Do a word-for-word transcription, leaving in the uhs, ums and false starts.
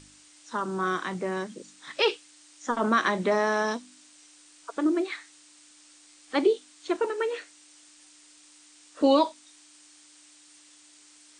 sama ada eh sama ada apa namanya tadi siapa namanya Hulk